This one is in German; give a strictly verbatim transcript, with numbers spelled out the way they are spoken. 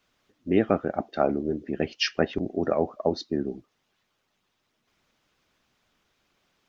Mehrere Abteilungen wie Rechtsprechung oder auch Ausbildung.